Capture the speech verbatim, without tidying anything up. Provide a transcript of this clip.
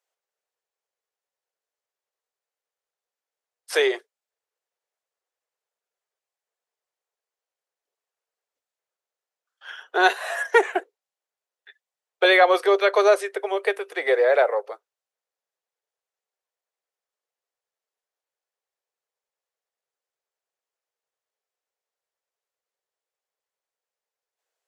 Sí, pero digamos que otra cosa así te- como que te triguea de la ropa.